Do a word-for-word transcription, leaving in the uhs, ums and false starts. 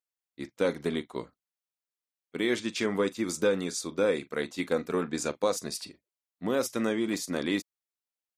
И так далеко. Прежде чем войти в здание суда и пройти контроль безопасности, мы остановились на лестнице.